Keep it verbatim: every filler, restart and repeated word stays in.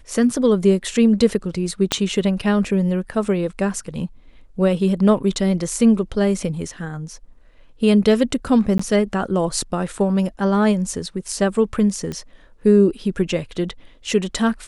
Sensible of the extreme difficulties which he should encounter in the recovery of Gascony, where he had not retained a single place in his hands, he endeavoured to compensate that loss by forming alliances with several princes who, he projected, should attack